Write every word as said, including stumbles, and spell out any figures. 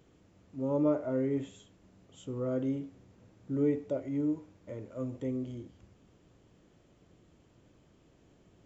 Mohamed Ariff Suradi Lui Tuck Yew and Ang Teck Bee